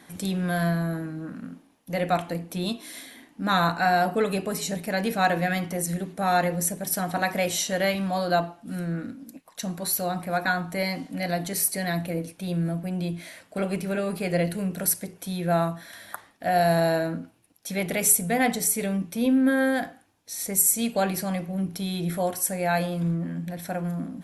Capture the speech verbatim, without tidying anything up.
team eh, del reparto I T, ma eh, quello che poi si cercherà di fare ovviamente è sviluppare questa persona, farla crescere in modo da... mh, c'è un posto anche vacante nella gestione anche del team, quindi quello che ti volevo chiedere, tu in prospettiva eh, ti vedresti bene a gestire un team? Se sì, quali sono i punti di forza che hai in- nel fare un,